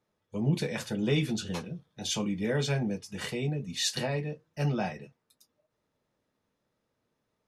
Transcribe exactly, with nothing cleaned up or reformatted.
We moeten echter levens redden en solidair zijn met degenen die strijden en lijden.